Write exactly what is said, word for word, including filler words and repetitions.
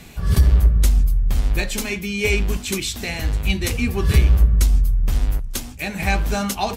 that you may be able to stand in the evil day and have done all